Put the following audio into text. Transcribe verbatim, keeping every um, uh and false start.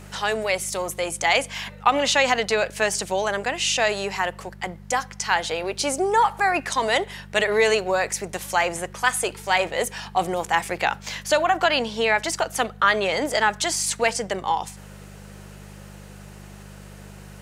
homeware stores these days. I'm going to show you how to do it first of all, and I'm going to show you how to cook a duck tagine, which is not very common, but it really works with the flavours, the classic flavours of North Africa. So what I've got in here, I've just got some onions and I've just sweated them off.